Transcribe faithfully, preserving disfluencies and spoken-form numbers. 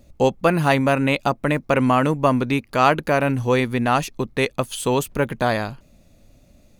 Oppenheimer ਨੇ ਆਪਣੇ ਪਰਮਾਣੂ ਬੰਬ ਦੀ ਕਾਢ ਕਾਰਨ ਹੋਏ ਵਿਨਾਸ਼ ਉੱਤੇ ਅਫ਼ਸੋਸ ਪ੍ਰਗਟਾਇਆ।